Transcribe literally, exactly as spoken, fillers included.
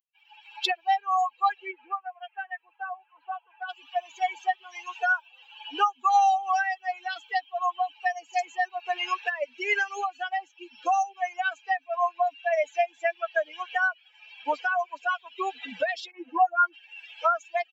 Червено, който изглъда вратаря Готало по слото тази петдесет и седма минута, но гол е на Иля Стефанов в петдесет и седмата минута. един на нула за Левски, гол на Иля Стефанов в петдесет и седмата минута. Готало по слото тук беше изглъдан след